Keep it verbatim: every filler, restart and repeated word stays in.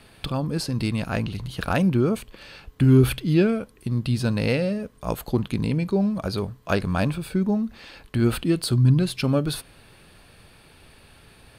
Luftraum ist, in den ihr eigentlich nicht rein dürft, dürft ihr in dieser Nähe aufgrund Genehmigung, also Allgemeinverfügung, dürft ihr zumindest schon mal bis